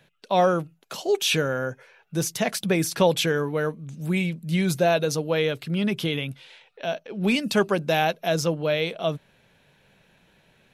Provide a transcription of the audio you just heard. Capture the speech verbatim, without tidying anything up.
our culture, this text-based culture where we use that as a way of communicating, uh, we interpret that as a way of